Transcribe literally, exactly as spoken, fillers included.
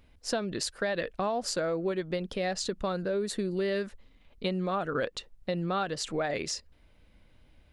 Some discredit also would have been cast upon those who live in moderate and modest ways.